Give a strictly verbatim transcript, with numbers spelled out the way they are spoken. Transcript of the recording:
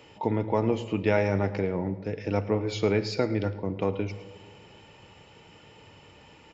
come quando studiai Anacreonte e la professoressa mi raccontò del